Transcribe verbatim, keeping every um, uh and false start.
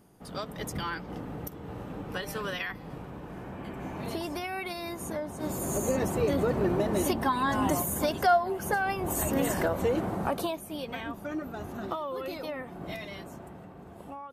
Oh, it's gone. But it's over there. See, there it is. There's this. I'm gonna see it good in a minute. Is it gone? The sicko sign. Cisco. See? I can't see it now. Right in front of us, honey. Oh, look right there. There it is.